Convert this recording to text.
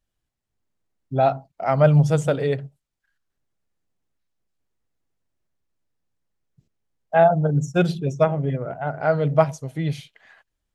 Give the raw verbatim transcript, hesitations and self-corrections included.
لا، عمل مسلسل ايه؟ اعمل سيرش يا صاحبي، اعمل بحث، مفيش.